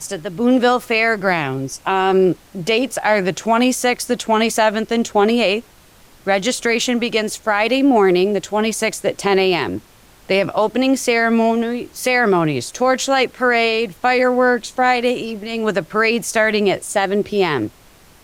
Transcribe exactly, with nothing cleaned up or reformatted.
at the Boonville Fairgrounds. Um, dates are the twenty-sixth, the twenty-seventh, and twenty-eighth. Registration begins Friday morning, the twenty-sixth at ten a.m. They have opening ceremony, ceremonies, torchlight parade, fireworks Friday evening with a parade starting at seven p.m.